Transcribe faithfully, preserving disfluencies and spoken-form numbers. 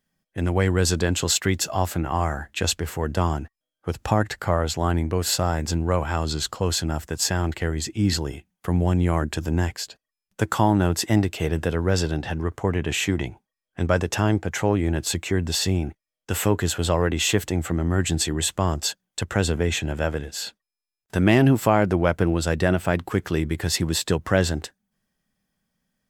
in the way residential streets often are just before dawn, with parked cars lining both sides and row houses close enough that sound carries easily from one yard to the next. The call notes indicated that a resident had reported a shooting, and by the time patrol units secured the scene, the focus was already shifting from emergency response to preservation of evidence. The man who fired the weapon was identified quickly because he was still present.